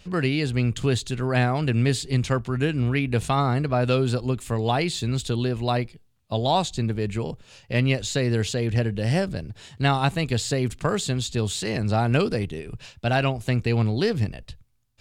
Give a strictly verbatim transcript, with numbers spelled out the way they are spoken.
Liberty is being twisted around and misinterpreted and redefined by those that look for license to live like a lost individual and yet say they're saved, headed to heaven. Now, I think a saved person still sins. I know they do, but I don't think they want to live in it.